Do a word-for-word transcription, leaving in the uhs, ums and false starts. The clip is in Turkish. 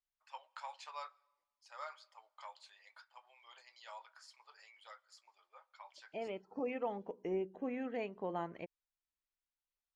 Tavuk kalçalar sever misin, tavuk kalçayı? En, tavuğun böyle en yağlı kısmıdır, en güzel kısmıdır da kalça kısmı. Evet, koyu renk, e, koyu renk olan et.